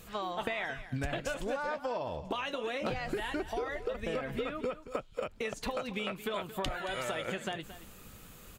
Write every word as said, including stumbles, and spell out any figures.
Fair. Next level. By the way, yes. that part of the interview is totally being filmed for our website, Kiss ninety-five.